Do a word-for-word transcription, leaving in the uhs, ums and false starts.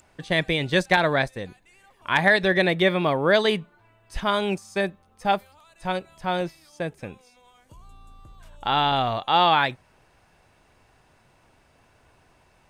champion just got arrested. I heard they're gonna give him a really tongue tough tongue tongue sentence. Oh, oh, I.